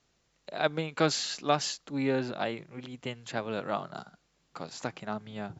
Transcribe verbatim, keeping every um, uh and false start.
I mean, cause last two years I really didn't travel around ah, cause stuck in army ah.